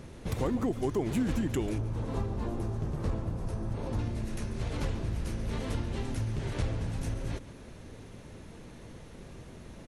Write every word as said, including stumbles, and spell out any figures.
团购活动预定中。